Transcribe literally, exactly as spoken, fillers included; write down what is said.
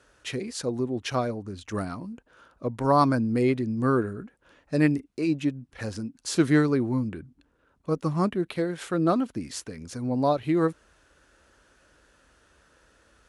chase, a little child is drowned, a Brahmin maiden murdered, and an aged peasant severely wounded. But the hunter cares for none of these things and will not hear of